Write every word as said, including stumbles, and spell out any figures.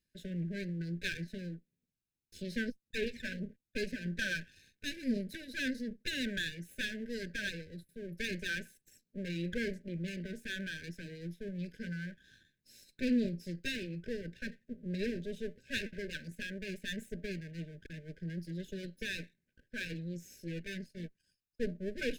说你会能感受提升非常非常大。但是你就算是备买三个大油素，再加每一个里面都塞满了小油素，你可能跟你只带一个，它没有就是快个两三倍、三四倍的那种感觉，可能只是说再快一些，但是就不会